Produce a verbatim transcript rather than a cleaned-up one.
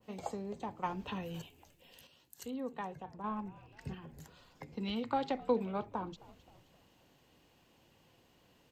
ไปซื้อจากร้านไทยที่อยู่ไกลจากบ้านนะคะทีนี้ก็จะปรุงรสตาม